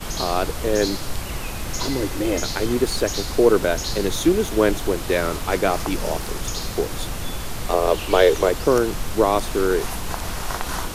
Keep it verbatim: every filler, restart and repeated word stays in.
pod, and I'm like, man, I need a second quarterback. And as soon as Wentz went down, I got the offers, of course. Uh, my my current roster